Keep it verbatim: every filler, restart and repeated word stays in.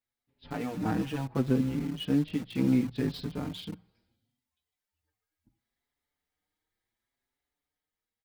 才有男生或者女生去经历这次转世。